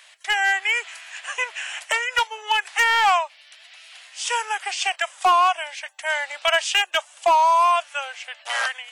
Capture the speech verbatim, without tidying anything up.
Danny, I'm A number one L. Sound like I said the father's attorney, but I said the father's attorney.